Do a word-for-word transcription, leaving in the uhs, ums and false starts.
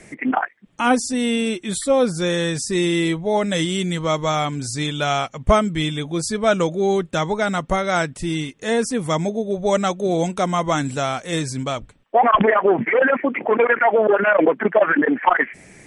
nayo. Asisoze sibone yini baba Mzila phambili kusiba lokudabukana phakathi esivama ukukubona kuwonke amabandla eZimbabwe? Kungabuya kuvele futhi khona lokho akubonayo ngo two thousand five